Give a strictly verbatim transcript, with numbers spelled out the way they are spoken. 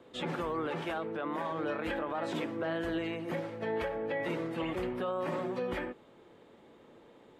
Con le chiappe a molle, ritrovarsi belli di tutto.